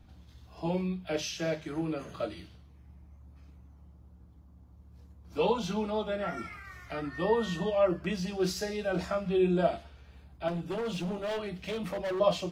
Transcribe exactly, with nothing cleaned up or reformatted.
هم الشاكرون القليل. Those who know the ni'mah, and those who are busy with saying Alhamdulillah, and those who know it came from Allah subhanahu